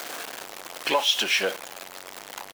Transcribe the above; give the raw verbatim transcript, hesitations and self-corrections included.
Gloucestershire.